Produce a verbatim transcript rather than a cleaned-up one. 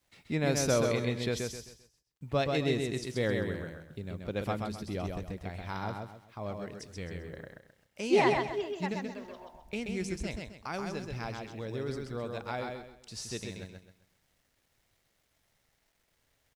You know, you know so, so and it's just, just but, but it is, it's, it's very rare, rare, you know, you know but, but if I'm just to be authentic, I have, however, it's very rare. And, yeah, yeah, you know, and, and here's the thing, I was at a pageant where there was a girl that I just sitting in the